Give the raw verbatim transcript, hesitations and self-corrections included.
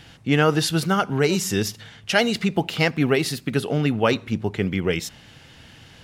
You know, this was not racist. Chinese people can't be racist because only white people can be racist.